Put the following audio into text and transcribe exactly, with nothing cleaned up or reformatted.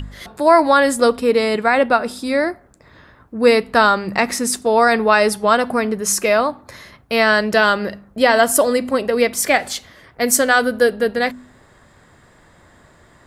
four, one is located right about here with um, x is four and y is one according to the scale. And um, yeah, that's the only point that we have to sketch. And so now the, the, the, the next